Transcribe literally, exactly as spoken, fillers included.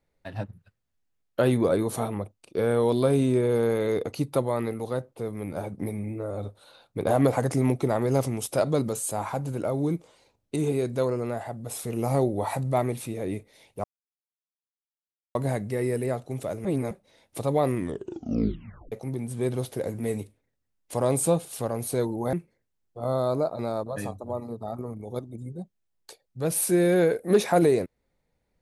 الهدف ده. ايوه ايوه فاهمك. أه والله، أه اكيد طبعا اللغات من أه من أه من اهم الحاجات اللي ممكن اعملها في المستقبل، بس هحدد الاول ايه هي الدولة اللي انا حابب اسافر لها وحابب اعمل فيها ايه. يعني الواجهة الجاية ليا هتكون في المانيا، فطبعا هيكون بالنسبة لي دراسة الالماني. فرنسا فرنساوي وهم. فلا انا بسعى ايوه. طبعا لتعلم لغات جديدة، بس أه مش حاليا.